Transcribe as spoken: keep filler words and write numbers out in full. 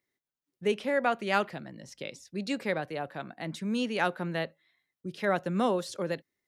they care about the outcome in this case. We do care about the outcome. And to me, the outcome that we care about the most, or that